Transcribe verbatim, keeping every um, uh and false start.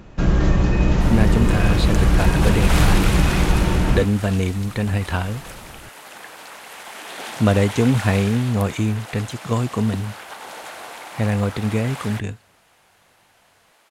Hôm nay chúng ta sẽ thực tập với điện thoại, định và niệm trên hơi thở. Mà đại chúng hãy ngồi yên trên chiếc gối của mình, hay là ngồi trên ghế cũng được.